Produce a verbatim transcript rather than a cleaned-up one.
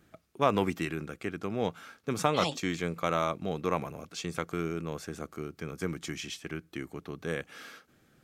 は伸びているんだけれども、でもさんがつ中旬からもうドラマの新作の制作っていうのは全部中止してるっていうことで、